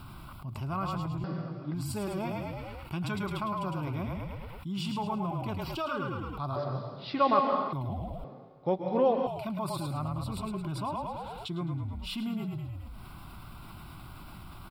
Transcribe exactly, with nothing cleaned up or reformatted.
뭐 대단하신 분이 일 세대 벤처기업 창업자들에게 이십억 원 넘게 투자를 받아서 실험학교 거꾸로 캠퍼스라는 것을 설립해서 지금 시민이